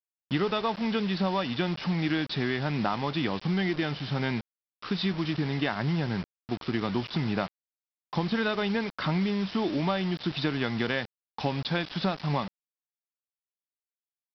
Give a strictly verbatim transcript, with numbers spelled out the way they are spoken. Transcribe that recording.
이러다가 홍 전 지사와 이 전 총리를 제외한 나머지 여섯 명에 대한 수사는 흐지부지 되는 게 아니냐는 목소리가 높습니다. 검찰에 나가 있는 강민수 오마이뉴스 기자를 연결해 검찰 수사 상황